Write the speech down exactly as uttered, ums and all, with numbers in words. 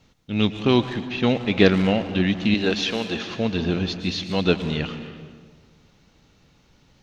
Nous nous préoccupions également de l'utilisation des fonds des investissements d'avenir.